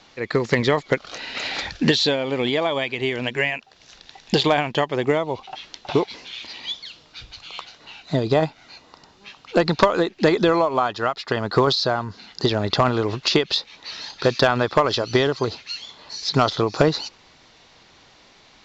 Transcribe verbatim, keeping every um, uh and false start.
to cool things off, but this uh, little yellow agate here in the ground, just laying on top of the gravel. Whoop. There we go. They can probably, they, they're a lot larger upstream, of course. Um, these are only tiny little chips, but um, they polish up beautifully. It's a nice little piece.